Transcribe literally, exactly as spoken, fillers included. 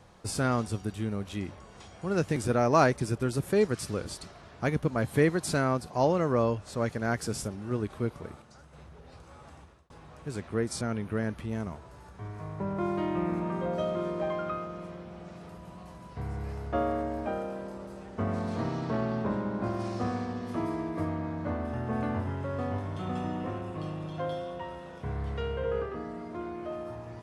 the sounds of the Juno G. One of the things that I like is that there's a favorites list. I can put my favorite sounds all in a row so I can access them really quickly. Here's a great sounding grand piano.